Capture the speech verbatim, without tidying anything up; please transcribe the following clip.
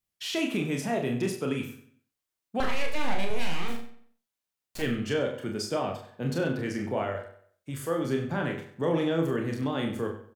shaking his head in disbelief. "What are you doing here?" Tim jerked with a start and turned to his inquirer. He froze in panic, rolling over in his mind for a